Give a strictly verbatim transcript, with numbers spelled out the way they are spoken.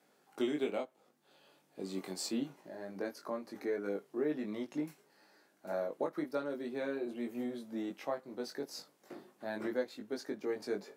glued it up, as you can see, and that's gone together really neatly. Uh, what we've done over here is we've used the Triton biscuits, and we've actually biscuit jointed